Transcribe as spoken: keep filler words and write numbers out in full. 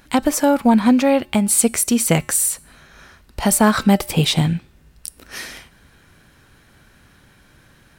Episode one hundred sixty-six, Pesach Meditation.